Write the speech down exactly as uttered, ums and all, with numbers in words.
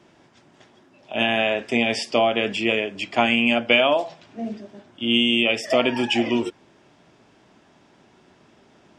É, tem a história de, de Caim e Abel e a história do dilúvio.